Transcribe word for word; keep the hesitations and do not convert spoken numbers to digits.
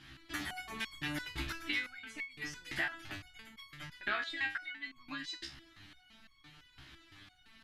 내용을 새겨줬습니다. 러시아 크렘린궁은 십